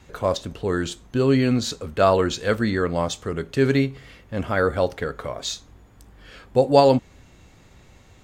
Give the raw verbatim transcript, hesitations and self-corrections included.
It costs employers billions of dollars every year in lost productivity and higher health care costs. But while